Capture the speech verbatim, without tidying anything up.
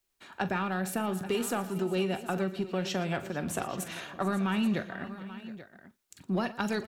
about ourselves based off of the way that other people are showing up for themselves. A reminder. What other